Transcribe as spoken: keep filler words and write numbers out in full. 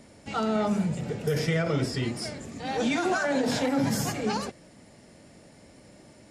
Um, the Shamu seats. You were in the Shamu seats.